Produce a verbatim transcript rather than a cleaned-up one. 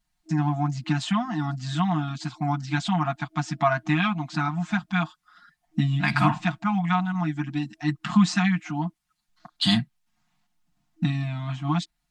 C'est une revendication et en disant euh, cette revendication, on va la faire passer par la terreur, donc ça va vous faire peur. Et ils veulent D'accord. faire peur au gouvernement, ils veulent être être pris au sérieux, tu vois. Ok. Et euh, je vois,